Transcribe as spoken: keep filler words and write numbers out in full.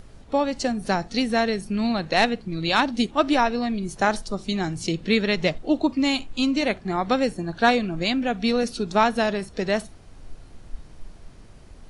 povećan za tri zarez nula devet milijardi, objavilo je Ministarstvo finansija i privrede. Ukupne indirektne obaveze na kraju novembra bile su dva zarez pedeset